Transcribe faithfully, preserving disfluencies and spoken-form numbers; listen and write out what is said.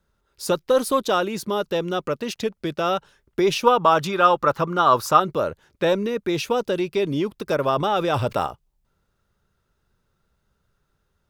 સત્તરસો ચાલીસમાં તેમના પ્રતિષ્ઠિત પિતા પેશવા બાજીરાવ પ્રથમના અવસાન પર તેમને પેશવા તરીકે નિયુક્ત કરવામાં આવ્યા હતા.